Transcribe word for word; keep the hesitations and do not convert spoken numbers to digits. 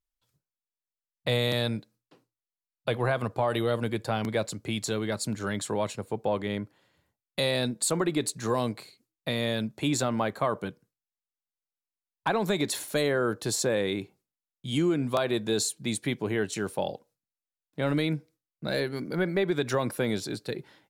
And like we're having a party, we're having a good time. We got some pizza, we got some drinks, we're watching a football game. And somebody gets drunk and pees on my carpet. I don't think it's fair to say, you invited this these people here, it's your fault. You know what I mean? Maybe the drunk thing is, is t-